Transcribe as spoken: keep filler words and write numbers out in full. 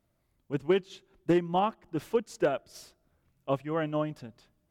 with which they mock the footsteps of your anointed.